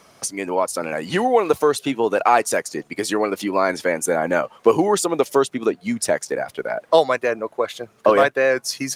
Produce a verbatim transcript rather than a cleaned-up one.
game to watch Sunday night. You were one of the first people that I texted because you're one of the few Lions fans that I know. But who were some of the first people that you texted after that? Oh, my dad, no question. Oh, yeah? My dad's, he's